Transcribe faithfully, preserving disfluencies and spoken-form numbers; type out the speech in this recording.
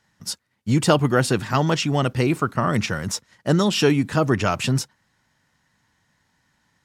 You tell Progressive how much you want to pay for car insurance, and they'll show you coverage options